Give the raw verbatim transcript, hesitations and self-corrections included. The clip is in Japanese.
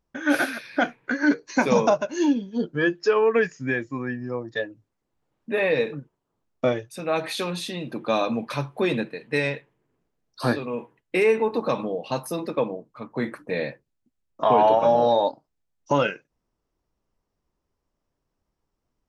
そう。めっちゃおもろいっすね、その意味を、みたいな。で、はい。そのアクションシーンとか、もうかっこいいんだって。で、はい。その、英語とかも発音とかもかっこよくて、あ声とかも。あ、はい。